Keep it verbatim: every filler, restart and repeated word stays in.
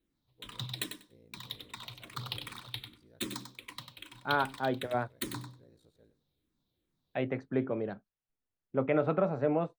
Ah, ahí te va. Ahí te explico, mira. Lo que nosotros hacemos